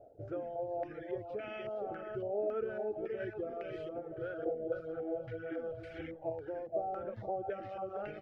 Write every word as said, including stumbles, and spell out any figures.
دار کردار بگرده آقا بر خودم